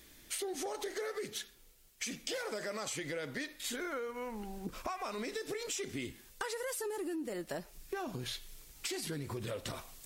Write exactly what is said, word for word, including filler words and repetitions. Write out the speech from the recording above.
Sunt foarte grăbit. Și chiar dacă n-aș fi grăbit, am anumite principii. Aș vrea să merg în Delta. Ia uzi, ce-ți veni cu Delta?